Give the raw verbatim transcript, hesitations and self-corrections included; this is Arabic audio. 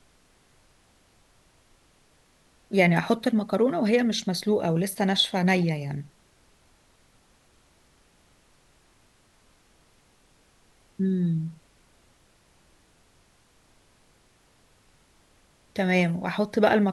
يعني احط المكرونة وهي مش مسلوقة ولسه ناشفة نية يعني؟ امم. تمام، واحط بقى